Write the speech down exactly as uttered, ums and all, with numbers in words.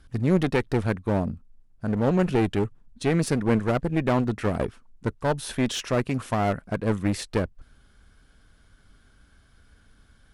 The new detective had gone, and a moment later, Jameson went rapidly down the drive, the cob's feet striking fire at every step.